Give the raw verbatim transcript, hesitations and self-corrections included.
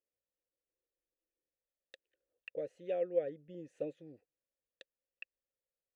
Kwasialu aibin sansu.